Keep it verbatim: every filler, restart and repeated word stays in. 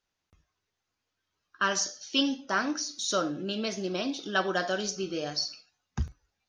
Els think tanks són, ni més ni menys, laboratoris d'idees.